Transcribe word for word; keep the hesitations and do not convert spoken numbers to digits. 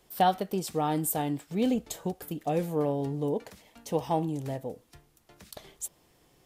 felt that these rhinestones really took the overall look to a whole new level.